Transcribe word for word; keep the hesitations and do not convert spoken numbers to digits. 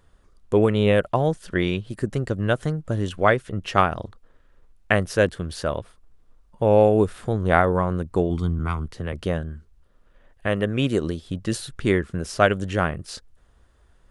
But when he had all three, he could think of nothing but his wife and child, and said to himself, "Oh, if only I were on the Golden Mountain again." And immediately he disappeared from the sight of the giants.